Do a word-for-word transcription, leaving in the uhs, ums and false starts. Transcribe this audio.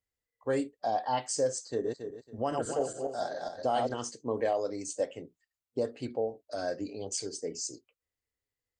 great uh, access to wonderful uh, diagnostic modalities that can get people uh, the answers they seek.